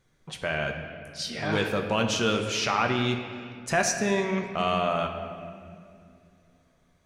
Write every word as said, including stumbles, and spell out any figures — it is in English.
Launchpad yeah. with a bunch of shoddy testing. Uh,